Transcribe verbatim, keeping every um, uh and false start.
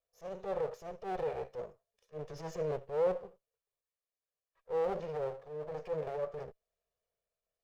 salsa, rockcito y reggaetón. Entonces en el pop, oh, digo, ¿cómo crees que me iba a